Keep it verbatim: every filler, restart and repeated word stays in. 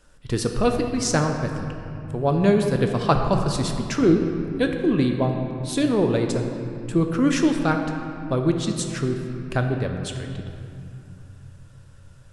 It is a perfectly sound method, for one knows that if a hypothesis be true, it will lead one, sooner or later, to a crucial fact by which its truth can be demonstrated.